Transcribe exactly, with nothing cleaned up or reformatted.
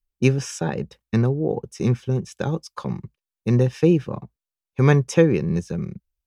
Either side in a war to influence the outcome in their favor. Humanitarianism